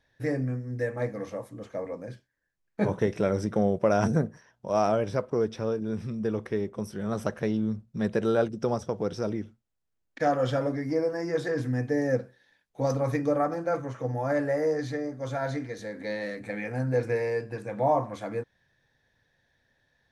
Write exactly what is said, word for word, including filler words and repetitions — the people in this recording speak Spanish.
de, de Microsoft, los cabrones. Ok, claro, así como para haberse aprovechado del- de lo que construyeron hasta acá y meterle algo más para poder salir. Claro, o sea, lo que quieren ellos es meter cuatro o cinco herramientas, pues como L S, cosas así, que, se, que, que vienen desde, desde Born, o sea,